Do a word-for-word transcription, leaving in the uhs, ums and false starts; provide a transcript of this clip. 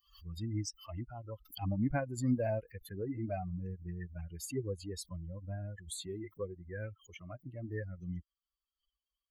بازی نیز خواهیم پرداخت، اما میپردازیم در ابتدای این برنامه به بررسی بازی اسپانیا و روسیه. یک بار دیگر خوش آمد میگم به هر دو